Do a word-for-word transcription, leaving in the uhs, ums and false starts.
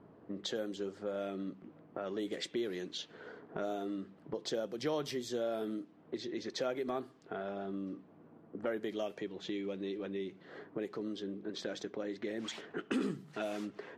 in terms of um, uh, league experience. Um, but uh, but George is, um, is is a target man. Um, very big lad. People see when he when he when he comes and, and starts to play his games. um,